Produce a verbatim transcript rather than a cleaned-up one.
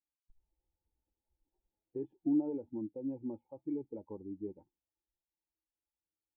Es una de las montañas más fáciles de la cordillera.